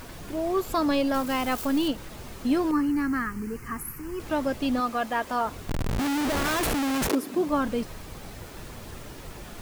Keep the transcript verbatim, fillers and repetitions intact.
यत्रो समय लगाएर पनि यो महिनामा हामीले खासै प्रगति नगर्दा त निराश महसुस पो गर्दै